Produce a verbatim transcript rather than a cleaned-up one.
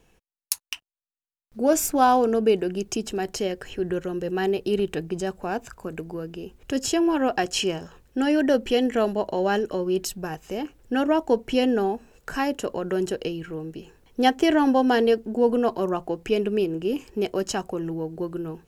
Guoswao nobedo gi tich matek yudo rombe mane irito gi jakwath kod guogi. To chieng' moro achiel, noyudo pien rombo owal owit bathe, norwako pienno kaeto odonjo ei rombi. Nyathi rombo mane guogno orwako piend min gi ne ochako luwo guogno.